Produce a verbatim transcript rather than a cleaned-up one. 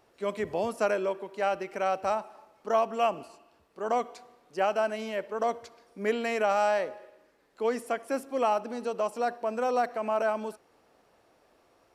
क्योंकि बहुत सारे लोग को क्या दिख रहा था? प्रॉब्लम्स, प्रोडक्ट ज़्यादा नहीं है, प्रोडक्ट मिल नहीं रहा है। कोई सक्सेसफुल आदमी जो दस लाख पंद्रह लाख कमा रहा है, हम उस